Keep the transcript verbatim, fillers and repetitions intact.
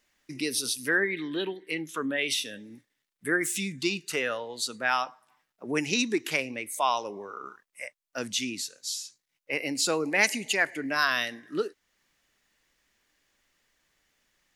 gives us very little information, very few details about when he became a follower of Jesus. And so in Matthew chapter nine, look,